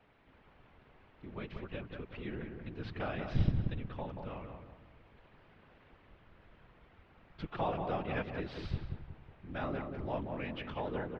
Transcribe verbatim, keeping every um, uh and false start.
You wait for them to appear in disguise, then you call them down. To call them down, you have this Malik long-range caller